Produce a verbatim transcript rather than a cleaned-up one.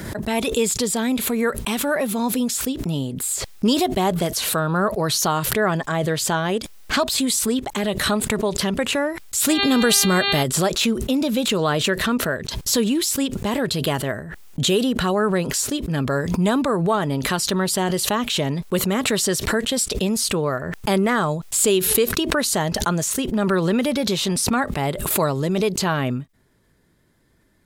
Our bed is designed for your ever-evolving sleep needs. Need a bed that's firmer or softer on either side? Helps you sleep at a comfortable temperature? Sleep Number smart beds let you individualize your comfort, so you sleep better together. J D Power ranks Sleep Number number one in customer satisfaction with mattresses purchased in-store. And now, save fifty percent on the Sleep Number limited edition smart bed for a limited time.